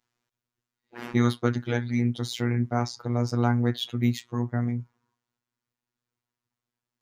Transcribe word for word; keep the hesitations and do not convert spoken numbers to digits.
He was particularly interested in Pascal as a language to teach programming.